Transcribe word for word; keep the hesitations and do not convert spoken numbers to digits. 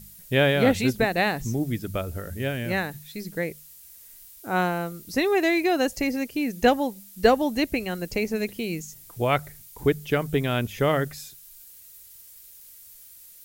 Yeah, yeah. Yeah, she's badass. Movies about her. Yeah, yeah. Yeah, she's great. Um. So anyway, there you go. That's Taste of the Keys. Double, double dipping on the Taste of the Keys. Quack, quit jumping on sharks.